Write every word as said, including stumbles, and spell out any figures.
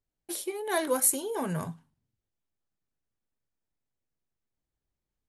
¿Imaginan algo así o no?